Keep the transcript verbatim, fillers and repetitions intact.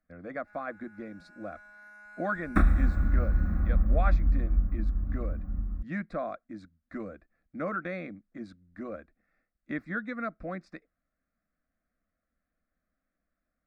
They got five good games left. Oregon is good. Yep. Washington is good. Utah is good. Notre Dame is good. If you're giving up points to